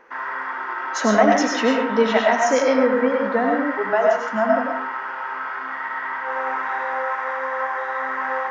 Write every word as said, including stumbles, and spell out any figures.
Son altitude, déjà assez élevée, donne au Baltic Knob